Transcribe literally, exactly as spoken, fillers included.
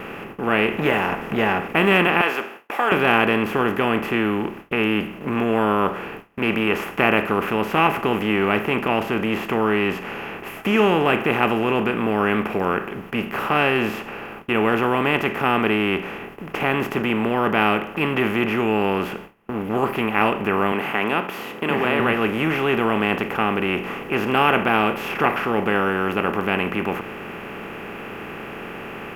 Right. Yeah. Yeah. And then as a part of that, and sort of going to a more maybe aesthetic or philosophical view, I think also these stories feel like they have a little bit more import because, you know, whereas a romantic comedy tends to be more about individuals working out their own hang-ups in a way, right? Like usually the romantic comedy is not about structural barriers that are preventing people from